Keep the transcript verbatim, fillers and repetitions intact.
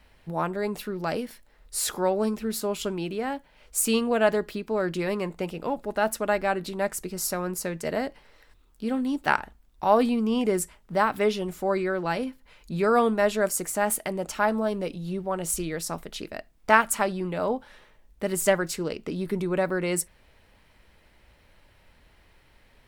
wandering through life, scrolling through social media, seeing what other people are doing and thinking, oh, well, that's what I got to do next because so-and-so did it. You don't need that. All you need is that vision for your life, your own measure of success, and the timeline that you want to see yourself achieve it. That's how you know that it's never too late, that you can do whatever it is.